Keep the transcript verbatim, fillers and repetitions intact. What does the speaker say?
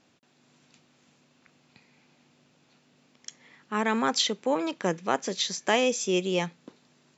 аромат шиповника двадцать шестая серия